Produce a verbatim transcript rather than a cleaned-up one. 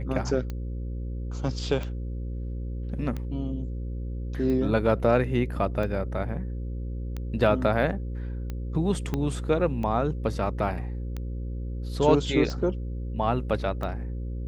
क्या अच्छा अच्छा है ना। हम्म ठीक है। लगातार ही खाता जाता है जाता हम्म है, ठूस ठूस कर माल पचाता है। सौ चूस चूस चीर कर माल पचाता है।